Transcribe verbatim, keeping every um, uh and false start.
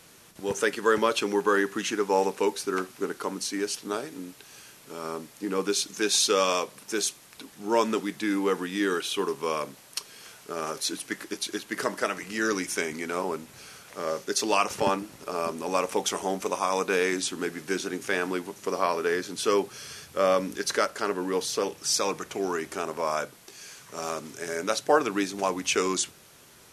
Well, thank you very much, and we're very appreciative of all the folks that are going to come and see us tonight. And um, you know, this this uh, this run that we do every year is sort of um, uh, it's it's, bec- it's it's become kind of a yearly thing, you know, and uh, it's a lot of fun. Um, a lot of folks are home for the holidays, or maybe visiting family for the holidays, and so um, it's got kind of a real cel- celebratory kind of vibe, um, and that's part of the reason why we chose